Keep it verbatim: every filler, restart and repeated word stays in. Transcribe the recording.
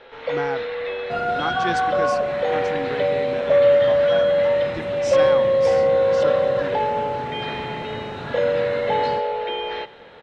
matter. Not just because country and reggae and hip hop have different sounds.